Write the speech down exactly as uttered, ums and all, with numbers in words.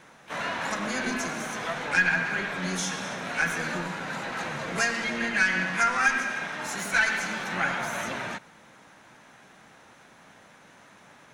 communities and a great nation as a whole. When women are empowered, society thrives.